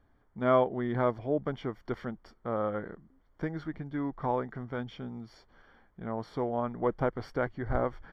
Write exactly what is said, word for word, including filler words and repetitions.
Now we have a whole bunch of different uh, things we can do, calling conventions, you know, so on, what type of stack you have.